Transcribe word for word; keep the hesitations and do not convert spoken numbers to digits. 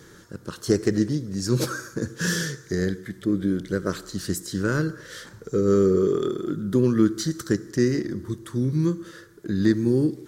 la partie académique, disons, et elle plutôt de, de la partie festival, euh, dont le titre était Butum, les mots